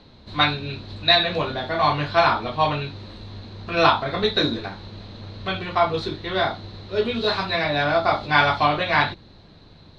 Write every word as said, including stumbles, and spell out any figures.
มันแน่นไม่หมดเลยแบงก็นอนไม่ค่อยหลับแล้วพอมันมันหลับมันก็ไม่ตื่นอ่ะมันเป็นความรู้สึกที่แบบเอ้ยไม่รู้จะทำยังไงแล้วแล้วกับงานละครเป็นงาน